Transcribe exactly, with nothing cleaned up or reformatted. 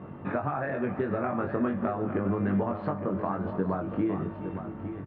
कहा है, अगरचे जरा मैं समझता हूँ कि उन्होंने बहुत सख्त अल्फाज इस्तेमाल किए।